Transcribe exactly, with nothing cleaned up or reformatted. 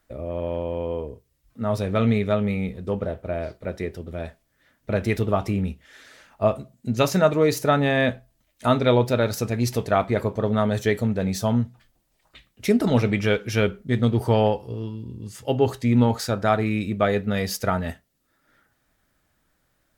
uh, naozaj veľmi, veľmi dobré pre, pre, tieto, dve, pre tieto dva týmy. Uh, zase na druhej strane Andre Lotterer sa takisto trápi, ako porovnáme s Jakeom Dennisom. Čím to môže byť, že, že jednoducho v oboch tímoch sa darí iba jednej strane?